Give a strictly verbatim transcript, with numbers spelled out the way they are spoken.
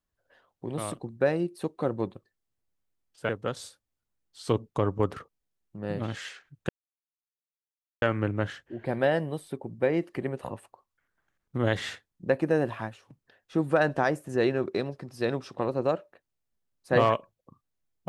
ونص اه كوباية سكر بودرة. ثانية بس. سكر بودرة. ماشي. ماشي. كمل ماشي. وكمان نص كوباية كريمة خفق. ماشي. ده كده للحشو. شوف بقى انت عايز تزينه بايه، ممكن تزينه بشوكولاتة دارك سايحة. اه